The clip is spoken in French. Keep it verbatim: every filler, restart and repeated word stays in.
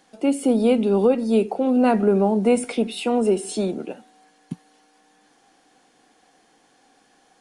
essayer de relier convenablement descriptions et cibles.